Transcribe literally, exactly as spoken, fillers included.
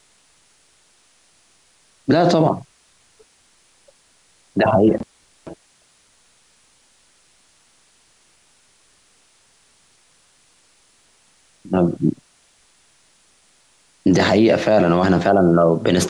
لا طبعا. ده حقيقة. دي حقيقة فعلا، واحنا فعلا لو بنست